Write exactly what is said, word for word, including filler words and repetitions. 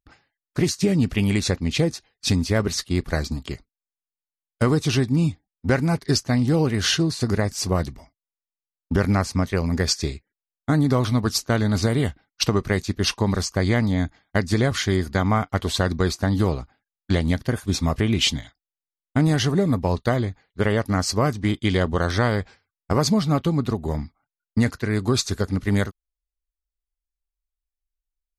Крестьяне принялись отмечать сентябрьские праздники. В эти же дни Бернат Эстаньол решил сыграть свадьбу. Бернат смотрел на гостей. Они, должно быть, стали на заре, чтобы пройти пешком расстояние, отделявшее их дома от усадьбы Эстаньола, для некоторых весьма приличное. Они оживленно болтали, вероятно, о свадьбе или об урожае, а, возможно, о том и другом. Некоторые гости, как, например,